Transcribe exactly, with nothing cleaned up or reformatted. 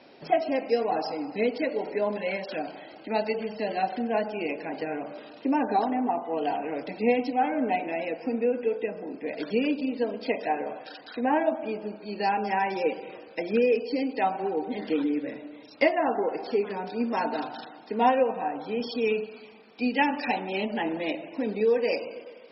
ချက်ချက်ပြောပါဆိုရင်ဘယ်ချက်ကိုပြောမလဲဆိုတော့ကျမတိတိကျကျစဉ်းစားကြည့်တဲ့အခါကျတော့ကျမခေါင်းထဲမှာပေါ်လာတော့တကယ်ကျမတို့နိုင်ငံရဲ့ဖွံ့ဖြိုးတိုးတက်မှုအတွက်အရေးကြီးဆုံးအချက်ကတော့ကျမတို့ပြည်သူပြည်သားများရဲ့အရေးအချင်းတန်ဖိုးကိုမြင့်တင်ရေးပဲအဲ့ဒါကိုအခြေခံပြီးမှသာကျမတို့ဟာရေရှည်တည်တံ့ခိုင်မြဲနိုင်မဲ့ဖွံ့ဖြိုးတဲ့